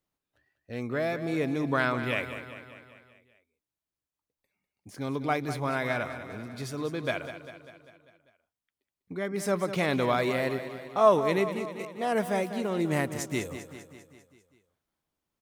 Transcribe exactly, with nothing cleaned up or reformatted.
and grab me a new brown jacket. It's gonna look like this one I got on, just a little bit better. Grab yourself a candle while you're at it. Oh, and if you, matter of fact, you don't even have to steal.